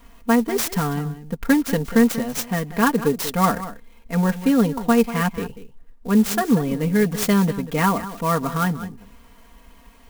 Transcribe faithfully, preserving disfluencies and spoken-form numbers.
By this time, the prince and princess had got a good start, and were feeling quite happy, when suddenly they heard the sound of a gallop far behind them.